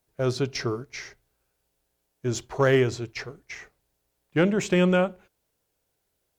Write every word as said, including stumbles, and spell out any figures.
as a church is pray as a church. Do you understand that?